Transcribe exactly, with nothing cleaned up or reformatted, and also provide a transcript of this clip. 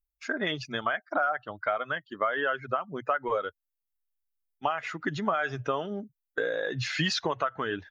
diferente, Neymar é craque, é um cara, né, que vai ajudar muito agora. Machuca demais, então é difícil contar com ele.